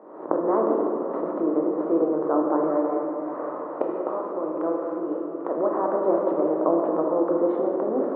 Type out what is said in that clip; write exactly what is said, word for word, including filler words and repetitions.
But Maggie, said Stephen, seating himself by her again, it's possible you don't see that what happened yesterday has altered the whole position of things.